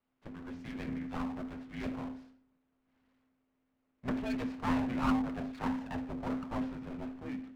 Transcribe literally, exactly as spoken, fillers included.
Receiving results of its vehicles. Mackay described the operative stress as the workhorses in the fleet.